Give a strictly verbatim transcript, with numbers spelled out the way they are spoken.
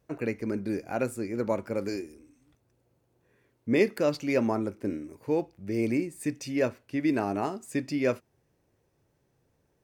கிடைக்கும் என்று அரசு எதிர்பார்க்கிறது. மேற்கு ஆஸ்திரேலியா மாநிலத்தின் ஹோப் வேலி, சிட்டி ஆஃப் கிவினானா, சிட்டி ஆஃப்